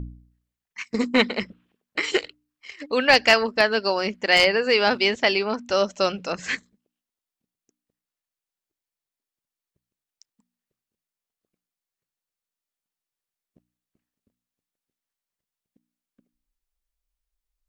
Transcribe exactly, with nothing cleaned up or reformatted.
Uno acá buscando como distraerse y más bien salimos todos tontos.